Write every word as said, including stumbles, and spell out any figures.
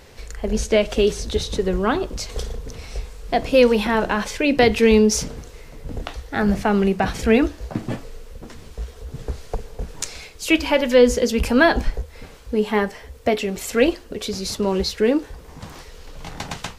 Heavy staircase just to the right. Up here we have our three bedrooms and the family bathroom. Straight ahead of us as we come up, we have bedroom three, which is your smallest room.